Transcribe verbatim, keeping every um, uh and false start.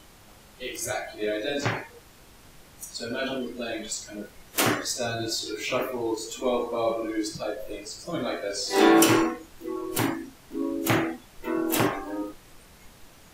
exactly identical. So imagine we're playing just kind of standard sort of shuffles, twelve bar blues type things, something like this.